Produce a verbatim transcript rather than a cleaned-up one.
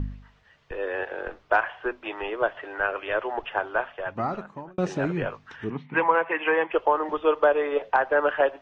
بحث بیمه وسیله نقلیه رو مکلف کرده. بله کاملا صحیحه. ضمانت اجرایی هم که قانونگذار برای عدم خرید